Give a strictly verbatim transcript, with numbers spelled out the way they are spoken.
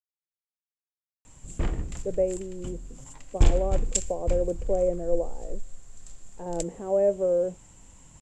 the baby's biological father would play in their lives. Um, however,